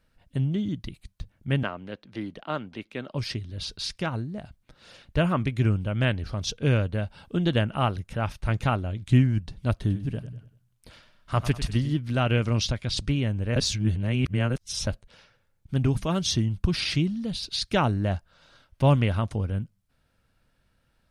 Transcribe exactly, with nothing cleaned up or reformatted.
En ny dikt med namnet Vid anblicken av Schillers skalle, där han begrundar människans öde under den allkraft han kallar Gud, naturen. Han förtvivlar över de stackars benrättsruna i sätt, men då får han syn på Schillers skalle, varmed han får en